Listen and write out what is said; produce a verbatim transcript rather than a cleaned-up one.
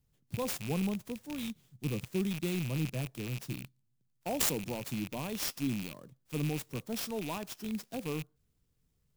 plus one month for free with a thirty-day money-back guarantee. Also brought to you by StreamYard, for the most professional live streams ever.